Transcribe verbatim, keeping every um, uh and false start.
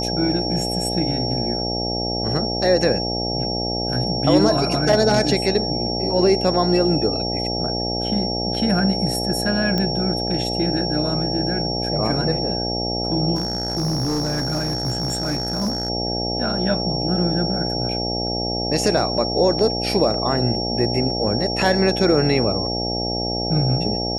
Şu böyle üst üste gel- geliyor. Aha, evet evet. Yani bir Onlar yıl iki ara- tane daha arayla çekelim, üst üste geliyor. olayı tamamlayalım diyorlar büyük ihtimalle. Ki, ki hani isteseler de dört beş diye de devam ederdi bu. Çünkü Devam hani edebilir. konu konu böyle gayet müsaitti ama ya yapmadılar, öyle bıraktılar. Mesela bak orada şu var, aynı dediğim örnek. Terminator örneği var orada. Hı hı. Şimdi